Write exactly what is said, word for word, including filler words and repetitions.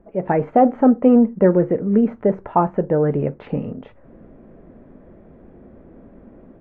If I said something, there was at least this possibility of change.